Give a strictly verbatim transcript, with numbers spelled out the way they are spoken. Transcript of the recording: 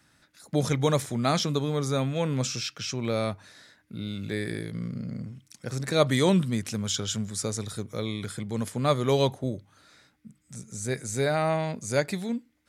כמו חלבון אפונה, שמדברים על זה המון, משהו שקשור ל... ל... איך זה נקרא? ביונד מיט, למשל, שמבוסס על, חל... על חלבון אפונה, ולא רק הוא. זה, זה, ה... זה הכיוון?